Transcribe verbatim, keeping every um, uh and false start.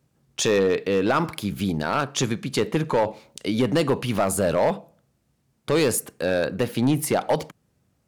czy lampki wina, czy wypicie tylko jednego piwa zero, to jest e, definicja od